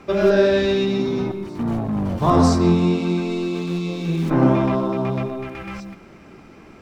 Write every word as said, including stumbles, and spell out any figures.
Blaze, mossy